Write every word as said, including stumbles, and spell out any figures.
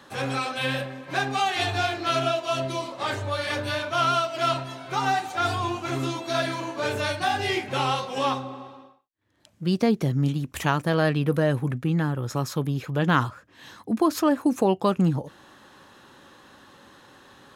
Chyba jeden na robotu, aż pojedę wawra, kołeczka ubrzukają, beze na nich dábła. Vítejte, milí přátelé lidové hudby na rozhlasových vlnách. U poslechu folklorního